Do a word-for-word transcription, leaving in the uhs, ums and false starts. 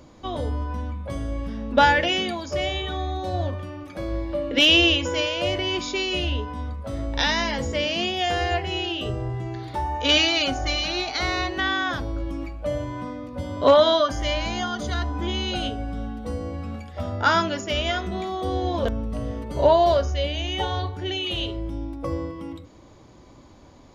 बड़े उसे ऊंट, री से ऋषि, ऐसे एड़ी, ए से ऐनक, ओ से औषधि, अंग से अंगूर, ओ से